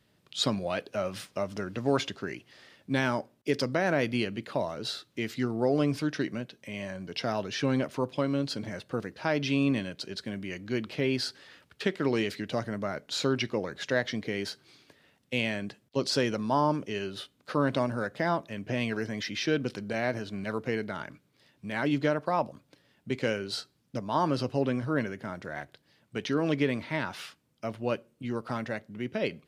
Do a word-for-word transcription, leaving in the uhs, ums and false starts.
somewhat of, of their divorce decree. Now, it's a bad idea because if you're rolling through treatment and the child is showing up for appointments and has perfect hygiene and it's it's going to be a good case, particularly if you're talking about surgical or extraction case, and let's say the mom is current on her account and paying everything she should, but the dad has never paid a dime. Now you've got a problem because the mom is upholding her end of the contract, but you're only getting half of what you were contracted to be paid.